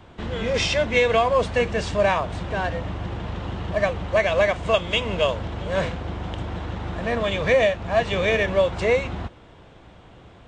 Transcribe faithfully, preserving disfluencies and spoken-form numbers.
Mm-hmm. You should be able to almost take this foot out. Got it. Like a like a like a flamingo. Yeah. And then when you hit, as you hit and rotate,